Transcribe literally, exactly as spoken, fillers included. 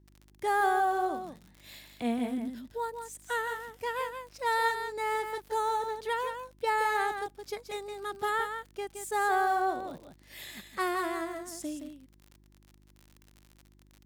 go. And once I got you, I'm never gonna drop ya. Put you in my pocket, so I say